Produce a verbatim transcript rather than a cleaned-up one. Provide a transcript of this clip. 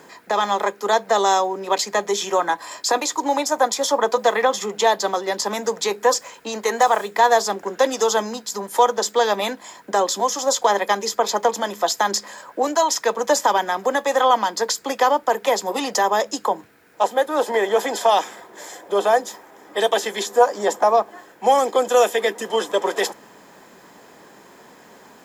davant el rectorat de la Universitat de Girona. S'han viscut moments de tensió, sobretot darrere els jutjats, amb el llançament d'objectes i intent de barricades amb contenidors enmig d'un fort desplegament dels Mossos d'Esquadra que han dispersat els manifestants. Un dels que protestaven amb una pedra a la mà ens explicava per què es mobilitzava i com. Els mètodes, mira, jo fins fa dos anys era pacifista i estava molt en contra de fer aquest tipus de protesta.